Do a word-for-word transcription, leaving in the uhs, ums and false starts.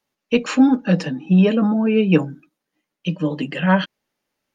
Ik fûn it in hiele moaie jûn, ik wol dy graach.